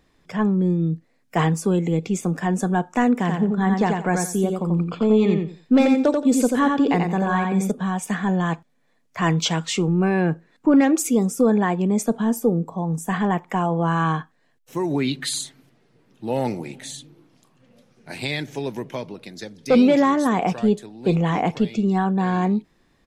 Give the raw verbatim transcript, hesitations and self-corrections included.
ครั้งหนึ่งการช่วยเหลือที่สำคัญสำหรับต้านการรุกรานจากรัสเซียของยูเครนแม้นตกอยู่สภาพที่อันตรายในสภาสหรัฐท่านชักชูเมอร์ผู้นำเสียงส่วนหลายอยู่ในสภาสูงของสหรัฐกล่าวว่า For weeks, long weeks, a handful of Republicans have เป็นเวลาหลายอาทิตย์เป็นหลายอาทิตย์ที่ยาวนาน